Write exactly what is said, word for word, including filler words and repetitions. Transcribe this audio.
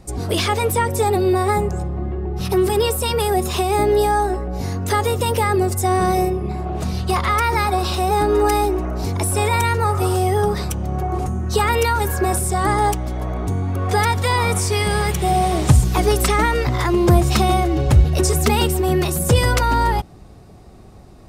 We haven't talked in a month, and when you see me with him, you'll probably think I moved on. Yeah, I lie to him when I say that I'm over you. Yeah, I know it's messed up, but the truth is, every time I'm with him, it just makes me miss you more.